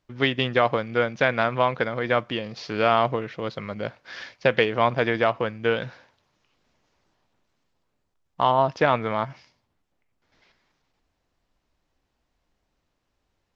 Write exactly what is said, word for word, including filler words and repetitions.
不一定叫馄饨，在南方可能会叫扁食啊，或者说什么的，在北方它就叫馄饨。哦，这样子吗？